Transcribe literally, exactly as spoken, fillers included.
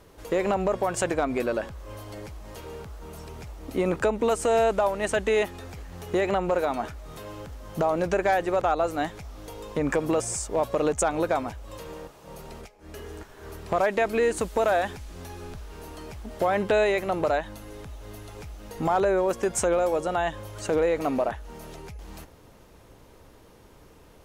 एक नंबर पॉईंटसाठी काम केलेलं आहे. इन्कम प्लस धावण्यासाठी एक नंबर काम आहे. धावणे तर काय अजिबात आलाच नाही. इन्कम प्लस वापरलं चांगलं काम आहे. व्हरायटी आपली सुपर आहे. पॉईंट एक नंबर आहे. माल व्यवस्थित सगळं वजन आहे. सगळे एक नंबर आहे.